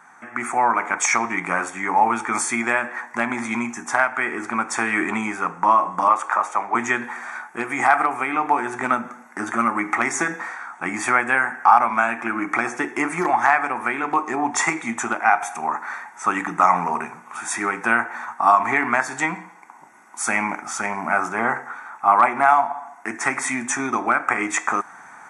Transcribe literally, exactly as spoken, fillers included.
Before, like I showed you guys, you're always gonna see that. That means you need to tap it. It's gonna tell you it needs a bus custom widget. If you have it available, it's gonna it's gonna replace it. Like you see right there, automatically replaced it. If you don't have it available, it will take you to the App Store so you can download it. So you see right there. Um, here, messaging, same same as there. Uh, right now, it takes you to the web page because